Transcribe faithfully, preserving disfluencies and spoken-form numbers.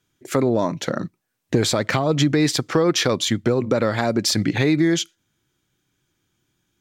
for the long term. Their psychology-based approach helps you build better habits and behaviors